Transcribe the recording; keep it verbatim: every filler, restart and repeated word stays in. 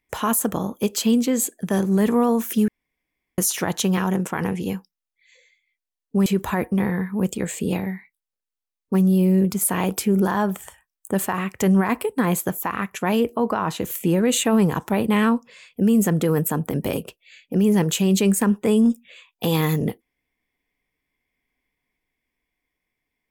possible. It changes the literal future stretching out in front of you. When you partner with your fear, when you decide to love the fact and recognize the fact, right? Oh gosh, if fear is showing up right now, it means I'm doing something big. It means I'm changing something, and